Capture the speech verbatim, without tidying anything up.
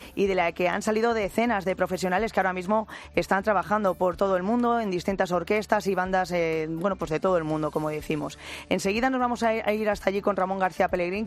y de la que han salido decenas de profesionales que ahora mismo están trabajando por todo el mundo en distintas orquestas y bandas, eh, bueno, pues de todo el mundo, como decimos. Enseguida nos vamos a ir hasta allí con Ramón García Pellegrín,